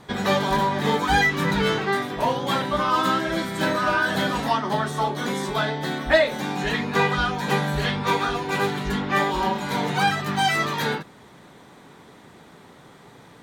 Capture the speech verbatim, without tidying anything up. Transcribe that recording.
Oh, what fun it is to ride in a one-horse open sleigh. Hey, jingle bells, jingle bells, jingle all the way.